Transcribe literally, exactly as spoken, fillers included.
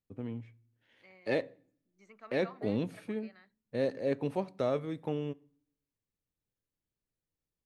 exatamente. É, Dizem que é o é melhor, né? Pra conf, correr, né? é, é confortável e com